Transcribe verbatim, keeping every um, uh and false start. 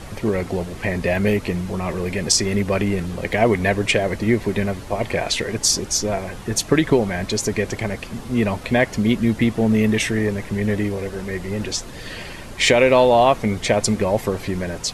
through a global pandemic, and we're not really getting to see anybody. And like, I would never chat with you if we didn't have a podcast, right? It's it's uh, it's pretty cool, man, just to get to kind of, you know, connect, meet new people in the industry, in the community, whatever it may be, and just shut it all off and chat some golf for a few minutes.